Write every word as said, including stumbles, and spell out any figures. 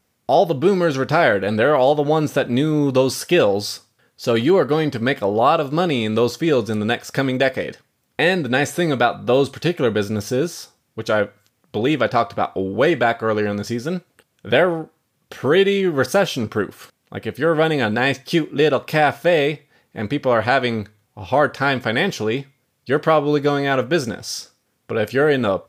all the boomers retired, and they're all the ones that knew those skills. So you are going to make a lot of money in those fields in the next coming decade. And the nice thing about those particular businesses, which I believe I talked about way back earlier in the season, they're pretty recession-proof. Like if you're running a nice, cute little cafe and people are having a hard time financially, you're probably going out of business. But if you're in a